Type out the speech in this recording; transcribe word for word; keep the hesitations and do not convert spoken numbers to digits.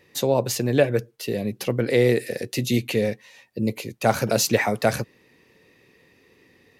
سواء بس إن لعبة يعني تربل اي تجيك إنك تأخذ أسلحة وتأخذ